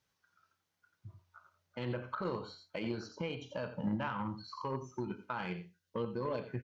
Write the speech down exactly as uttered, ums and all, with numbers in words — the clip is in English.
And of course I use page up and down to scroll through the file, although I prefer